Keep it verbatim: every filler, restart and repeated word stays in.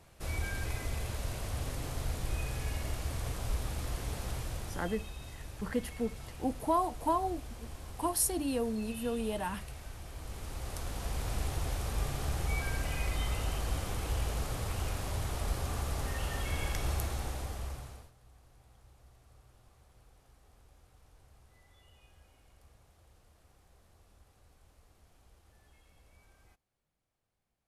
Sabe? Porque, tipo, o qual, qual, qual seria o nível hierárquico?